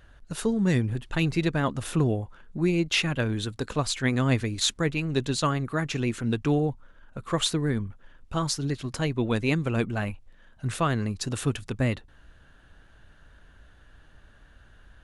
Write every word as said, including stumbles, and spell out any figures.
The full moon had painted about the floor weird shadows of the clustering ivy, spreading the design gradually from the door, across the room, past the little table where the envelope lay, and finally to the foot of the bed.